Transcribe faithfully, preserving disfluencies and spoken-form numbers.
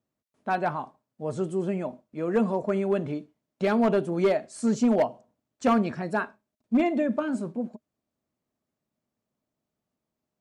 大家好，我是朱生勇，有任何婚姻问题，点我的主页私信我，教你开战。面对半死不活